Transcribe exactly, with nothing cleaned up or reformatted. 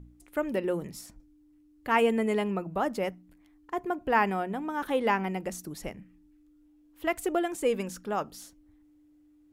from the loans. Kaya na nilang mag-budget at magplano ng mga kailangan na gastusin. Flexible ang savings clubs.